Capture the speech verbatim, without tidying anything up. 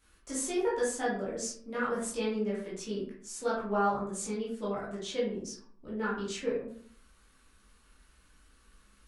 To say that the settlers, notwithstanding their fatigue, slept well on the sandy floor of the chimneys would not be true.